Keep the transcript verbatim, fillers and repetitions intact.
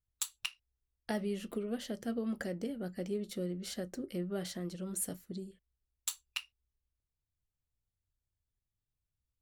Abaijukuru bashatu ab'omukade bakarya ebicoori bishatu ebi bashangire omu safuriya.